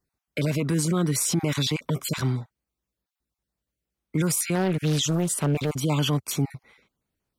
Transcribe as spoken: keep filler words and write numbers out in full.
Elle avait besoin de s'immerger entièrement. L'océan lui jouait sa mélodie argentine,